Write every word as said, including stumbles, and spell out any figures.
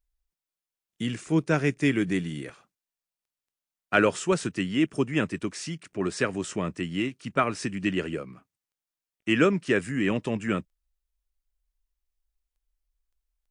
Il faut arrêter le délire. Alors soit ce théier produit un thé toxique pour le cerveau, soit un théier qui parle, c'est du délirium. Et l'homme qui a vu et entendu un